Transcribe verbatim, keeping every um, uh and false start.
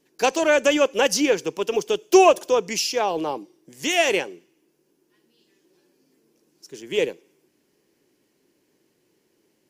которая дает надежду, потому что тот, кто обещал нам, верен. Скажи, верен.